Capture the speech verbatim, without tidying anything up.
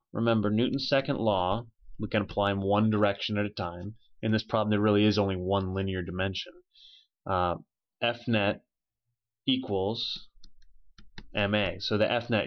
remember Newton's second law, we can apply in one direction at a time. In this problem, there really is only one linear dimension. Uh, F net equals M A. So the F net